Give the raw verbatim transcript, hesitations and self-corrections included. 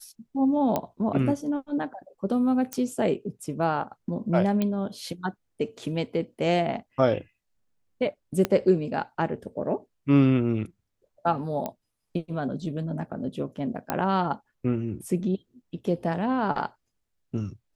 そこも、もううん。私の中で子供が小さいうちは、もうはい。南の島って決めてて、はい。で、絶対海があるところうん。うん。がもう今の自分の中の条件だから、うん。次行けたら、うん。